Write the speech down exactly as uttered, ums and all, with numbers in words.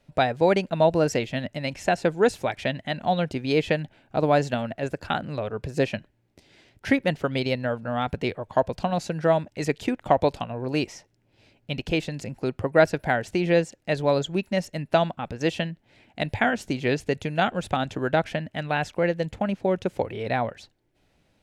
by avoiding immobilization in excessive wrist flexion and ulnar deviation, otherwise known as the cotton loader position. Treatment for median nerve neuropathy or carpal tunnel syndrome is acute carpal tunnel release. Indications include progressive paresthesias, as well as weakness in thumb opposition, and paresthesias that do not respond to reduction and last greater than twenty-four to forty-eight hours.